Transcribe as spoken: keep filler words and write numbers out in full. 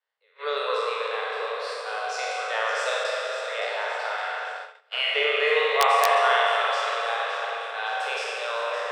It really wasn't even that close. Uh, the Saints were down seventeen to three at halftime, and they they lost that time. Obviously, with that uh, Taysom Hill